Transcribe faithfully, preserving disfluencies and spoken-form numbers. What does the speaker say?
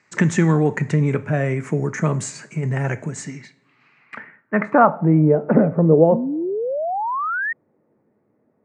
consumer will continue to pay for Trump's inadequacies. Next up, the uh, from the Wall